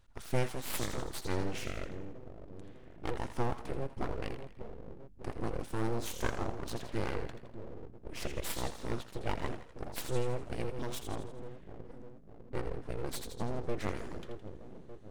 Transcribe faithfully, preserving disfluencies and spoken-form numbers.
a favorite settle was down the shore, and I thought they were blowing, that when the final straw was at hand, we should be so close together that the stream would be impossible, and we must all be drowned.